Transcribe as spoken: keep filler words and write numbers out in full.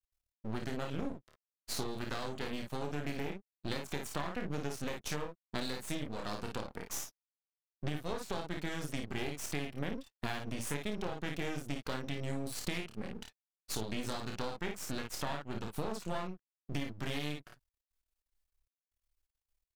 within a loop. So without any further delay, let's get started with this lecture and let's see what are the topics. The first topic is the break statement and the second topic is the continue statement. So these are the topics. Let's start with the first one, the break